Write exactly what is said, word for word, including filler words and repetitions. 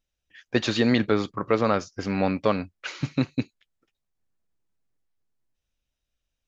De hecho, cien mil pesos por persona es, es un montón.